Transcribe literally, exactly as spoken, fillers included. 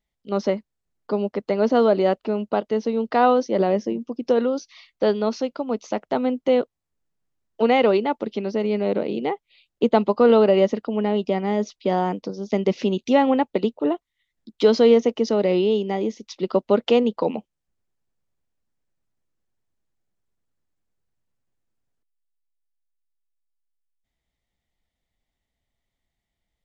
No sé, como que tengo esa dualidad que en parte soy un caos y a la vez soy un poquito de luz, entonces no soy como exactamente una heroína, porque no sería una heroína, y tampoco lograría ser como una villana despiadada, entonces en definitiva en una película yo soy ese que sobrevive y nadie se explicó por qué ni cómo.